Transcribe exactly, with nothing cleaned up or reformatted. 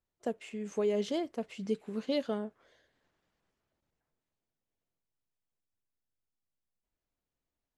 T'as pu voyager, t'as pu découvrir. euh,